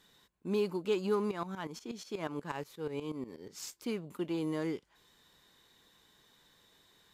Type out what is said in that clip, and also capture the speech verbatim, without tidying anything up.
미국의 유명한 씨씨엠 가수인 스티브 그린을